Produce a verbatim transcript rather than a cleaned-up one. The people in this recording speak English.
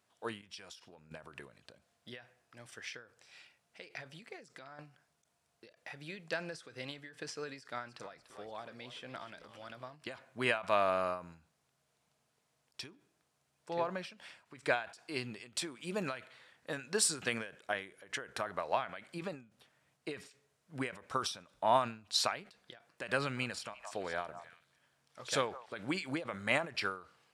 or you just will never do anything. Yeah, no, for sure. Hey, have you guys gone, have you done this with any of your facilities, gone to like full automation on one of them? Yeah, we have um, two full two. automation. We've got in, in two, even like, and this is the thing that I, I try to talk about a lot. I'm like, even if we have a person on site, yeah. that doesn't mean it's not fully automated. Okay. So like we, we have a manager